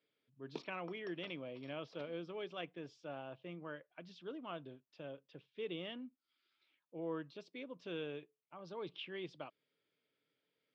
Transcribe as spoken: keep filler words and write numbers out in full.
we're just kind of weird anyway, you know? So it was always like this uh, thing where I just really wanted to, to, to fit in or just be able to, I was always curious about